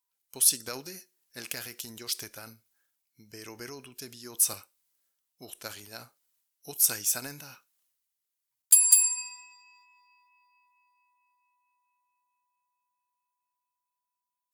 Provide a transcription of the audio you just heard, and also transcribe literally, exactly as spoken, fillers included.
Pozik daude, elkarrekin jostetan, bero-bero dute bihotza. Urtarrila, hotza izanen da.